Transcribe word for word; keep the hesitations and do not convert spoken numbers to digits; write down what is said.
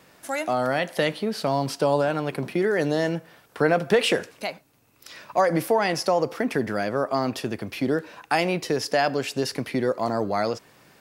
For you. All right, thank you. So I'll install that on the computer and then print up a picture. Okay. All right, before I install the printer driver onto the computer, I need to establish this computer on our wireless